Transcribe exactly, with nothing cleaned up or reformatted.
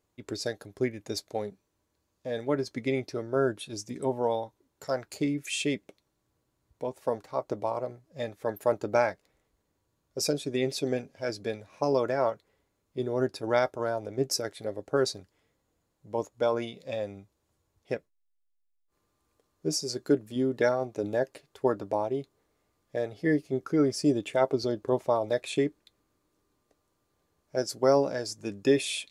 eighty percent complete at this point. And what is beginning to emerge is the overall concave shape, both from top to bottom and from front to back. Essentially, the instrument has been hollowed out in order to wrap around the midsection of a person, both belly and hip. This is a good view down the neck toward the body, and here you can clearly see the trapezoid profile neck shape, as well as the dish